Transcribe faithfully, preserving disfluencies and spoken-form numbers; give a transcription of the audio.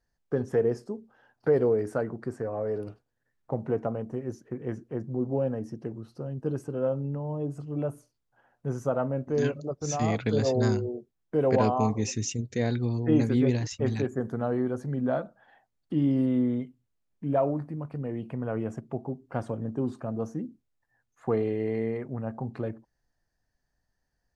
vencer esto, pero es algo que se va a ver completamente, es, es, es muy buena y si te gusta Interestelar no es relac- necesariamente Sí, relacionada, relacionado. pero, pero Pero como que va, se siente algo, sí, una se vibra siente, eh, similar. se siente una vibra similar. Y la última que me vi, que me la vi hace poco, casualmente buscando así, fue una con Clive.